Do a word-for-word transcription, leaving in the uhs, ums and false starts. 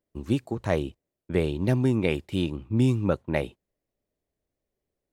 viết của thầy về năm mươi ngày thiền miên mật này.